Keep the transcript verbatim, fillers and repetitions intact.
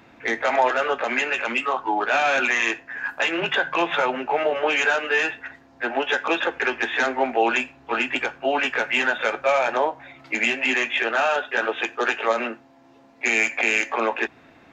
Estamos hablando también de caminos rurales, hay muchas cosas, un combo muy grande de muchas cosas, pero que sean con políticas públicas bien acertadas, ¿no? Y bien direccionadas hacia los sectores que van, que, que con los que